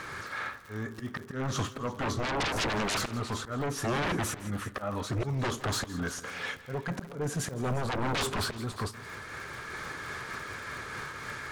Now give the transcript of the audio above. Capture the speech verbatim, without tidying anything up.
eh, y que tienen sus propios nombres, relaciones sociales y significados y mundos posibles. Pero ¿qué te parece si hablamos de mundos posibles? Pues